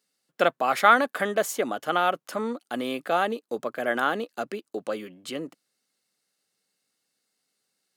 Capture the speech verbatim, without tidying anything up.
अत्र पाषाणखण्डस्य मथनार्थम् अनेकानि उपकरणानि अपि उपयुज्यन्ते।